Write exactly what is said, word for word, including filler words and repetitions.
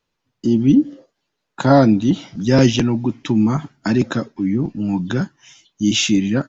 Ibi kandi byaje no gutuma areka uyu mwuga yishyirira